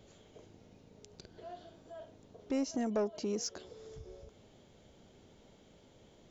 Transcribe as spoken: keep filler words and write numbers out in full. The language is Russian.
песня балтийск